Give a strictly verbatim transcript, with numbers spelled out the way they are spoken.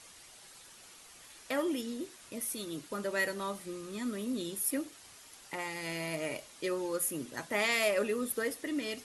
Eu li, assim, quando eu era novinha, no início, é, eu, assim, até eu li os dois primeiros,